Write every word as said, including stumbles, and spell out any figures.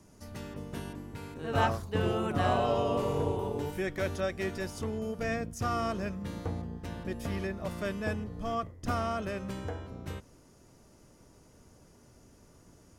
Wach nun auf. Für Götter gilt es zu bezahlen, mit vielen offenen Portalen.